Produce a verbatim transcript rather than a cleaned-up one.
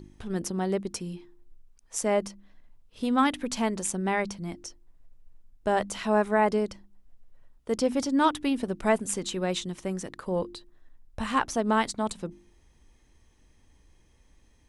compliments on my liberty, said he might pretend to some merit in it, but however added that if it had not been for the present situation of things at court, perhaps I might not have